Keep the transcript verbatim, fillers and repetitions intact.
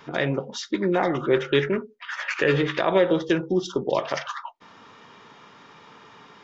einen rostigen Nagel getreten, der sich dabei durch den Fuß gebohrt hat.